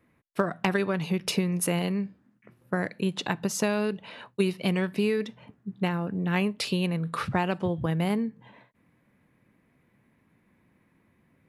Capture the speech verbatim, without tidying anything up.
For everyone who tunes in for each episode, we've interviewed now nineteen incredible women.